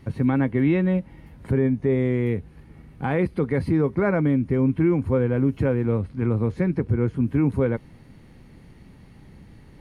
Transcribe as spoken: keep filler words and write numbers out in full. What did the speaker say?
la semana que viene, frente a esto que ha sido claramente un triunfo de la lucha de los, de los docentes, pero es un triunfo de la